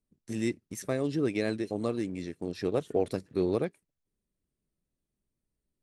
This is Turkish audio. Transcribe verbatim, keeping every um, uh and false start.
dili İspanyolca da genelde onlar da İngilizce konuşuyorlar ortak dil olarak.